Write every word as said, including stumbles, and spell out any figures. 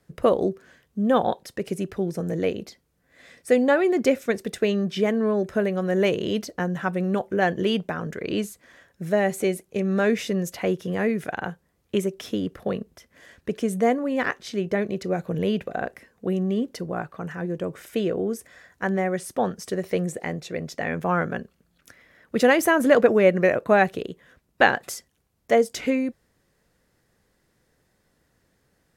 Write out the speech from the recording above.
pull, not because he pulls on the lead. So knowing the difference between general pulling on the lead and having not learnt lead boundaries versus emotions taking over is a key point, because then we actually don't need to work on lead work. We need to work on how your dog feels and their response to the things that enter into their environment, which I know sounds a little bit weird and a bit quirky, but there's two